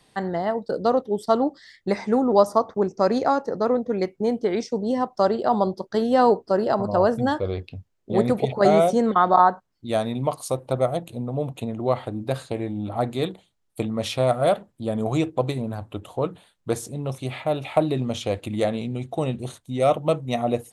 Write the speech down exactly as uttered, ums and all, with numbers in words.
ما، وتقدروا توصلوا لحلول وسط، والطريقة تقدروا انتوا الاتنين تعيشوا بيها بطريقة منطقية وبطريقة اه فهمت متوازنة، عليك. يعني وتبقوا في حال، كويسين مع بعض. يعني المقصد تبعك انه ممكن الواحد يدخل العقل في المشاعر، يعني وهي الطبيعي انها بتدخل، بس انه في حال حل المشاكل، يعني انه يكون الاختيار مبني على